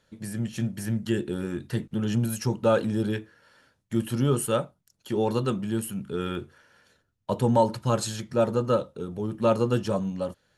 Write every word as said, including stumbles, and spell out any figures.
bizim için bizim ge- e, teknolojimizi çok daha ileri götürüyorsa, ki orada da biliyorsun e, atom altı parçacıklarda da e, boyutlarda da canlılar.